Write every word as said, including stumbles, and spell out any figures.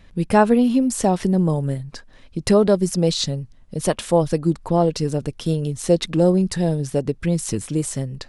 Recovering himself in a moment, he told of his mission and set forth the good qualities of the king in such glowing terms that the princess listened.